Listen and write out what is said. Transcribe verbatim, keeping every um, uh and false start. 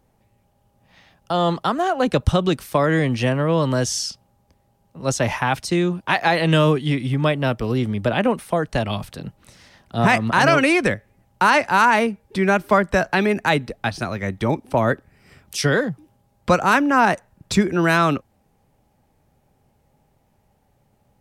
Um, I'm not like a public farter in general unless unless I have to. I, I know you, you might not believe me, but I don't fart that often. Um, I, I, I don't either. I I do not fart that. I mean, I, it's not like I don't fart. Sure. But I'm not tooting around